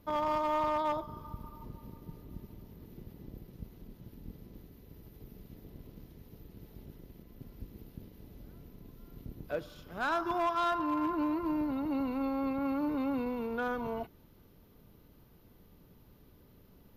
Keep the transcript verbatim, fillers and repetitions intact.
أشهد أن